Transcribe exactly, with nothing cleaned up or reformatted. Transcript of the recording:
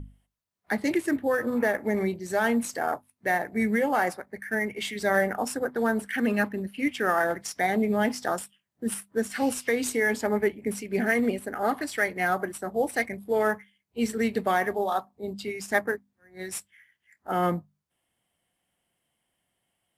I think it's important that when we design stuff that we realize what the current issues are and also what the ones coming up in the future are, expanding lifestyles. This, this whole space here, and some of it you can see behind me, it's an office right now, but it's the whole second floor, easily dividable up into separate areas. Um,